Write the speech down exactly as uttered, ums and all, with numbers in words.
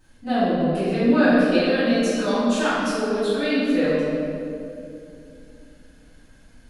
No one will give him work here, and it's gone track towards Greenfield.